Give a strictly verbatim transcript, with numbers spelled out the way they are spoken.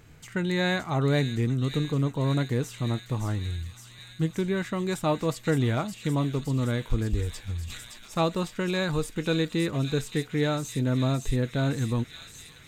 অস্ট্রেলিয়ায় আরও একদিন নতুন কোনো করোনা কেস শনাক্ত হয়নি। ভিক্টোরিয়ার সঙ্গে সাউথ অস্ট্রেলিয়া সীমান্ত পুনরায় খুলে দিয়েছে। সাউথ অস্ট্রেলিয়ায় হসপিটালিটি, অন্ত্যেষ্টিক্রিয়া, সিনেমা, থিয়েটার এবং